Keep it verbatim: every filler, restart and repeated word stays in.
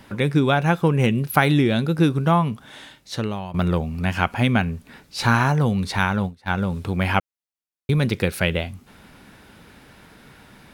ก็คือว่าถ้าคุณเห็นไฟเหลืองก็คือคุณต้องชะลอมันลงนะครับให้มันช้าลงช้าลงช้าลงถูกไหมครับที่มันจะเกิดไฟแดง